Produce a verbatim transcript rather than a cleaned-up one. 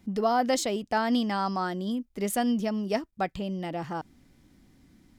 ದ್ವಾದಶೈತಾನಿ ನಾಮಾನಿ ತ್ರಿಸಂಧ್ಯಂ ಯಃ ಪಠೇನ್ನರಃ।